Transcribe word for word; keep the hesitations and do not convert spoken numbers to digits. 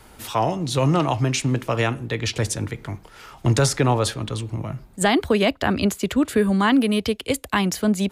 Frauen, sondern auch Menschen mit Varianten der Geschlechtsentwicklung. Und das ist genau, was wir untersuchen wollen. Sein Projekt am Institut für Humangenetik ist eins von sieben